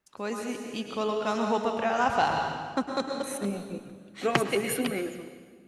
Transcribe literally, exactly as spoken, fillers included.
Coisa e colocando roupa pra lavar. Sim, pronto, isso mesmo.